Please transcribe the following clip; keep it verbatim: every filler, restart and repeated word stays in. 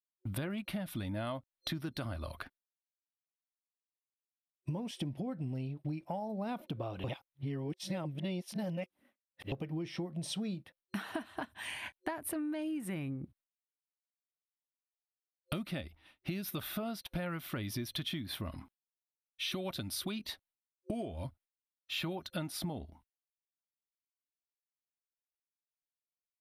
Very carefully now to the dialogue. Most importantly, we all laughed about it. Hope it was short and sweet. That's amazing. Okay, here's the first pair of phrases to choose from. Short and sweet or short and small.